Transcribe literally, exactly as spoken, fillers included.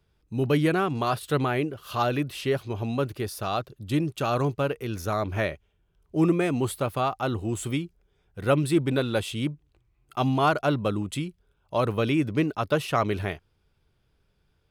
مبینہ master mind خالد شیخ محمد کے ساتھ جن چاروں پر الزام ہے ان میں مصطفٰی الحوصوی، رمزی بن اللشیب، عمار البلوچی اور ولید بن عطش شامل ہیں۔